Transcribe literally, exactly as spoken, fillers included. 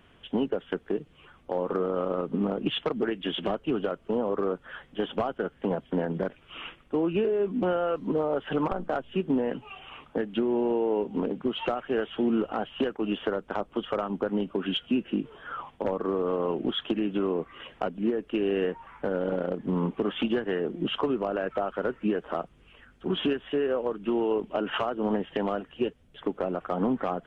नहीं कर सकते और इस पर बड़े जज्बाती हो जाते हैं और जज्बात रखते हैं अपने अंदर। तो ये सलमान तासीब ने जो गुस्ताख रसूल आसिया को जिस तरह तहफ़्फ़ुज़ फराहम करने की कोशिश की थी और उसके लिए जो अदलिया के प्रोसीजर है उसको भी बाला ताक़त रख दिया था, तो उस वजह से और जो अल्फाज उन्होंने इस्तेमाल किए इसको काला कानून कहा